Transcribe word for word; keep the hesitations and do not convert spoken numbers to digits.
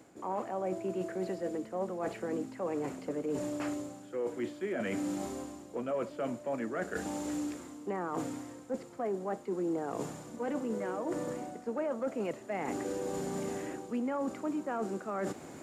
All L A P D cruisers have been told to watch for any towing activity. So if we see any, we'll know it's some phony record. Now, let's play What Do We Know? What do we know? It's a way of looking at facts. We know twenty thousand cars